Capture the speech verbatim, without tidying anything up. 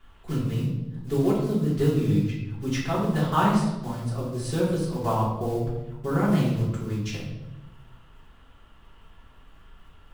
could mean the waters of the deluge, which covered the highest points of the surface of our orb, were unable to reach it.